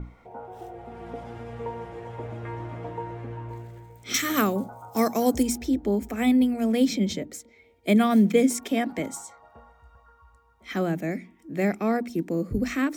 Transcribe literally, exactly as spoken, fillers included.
How are all these people finding relationships and on this campus? However, there are people who have